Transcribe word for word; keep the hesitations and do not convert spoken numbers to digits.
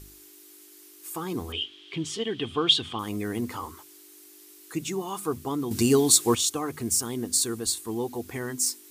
Finally, consider diversifying your income. Could you offer bundle deals or start a consignment service for local parents?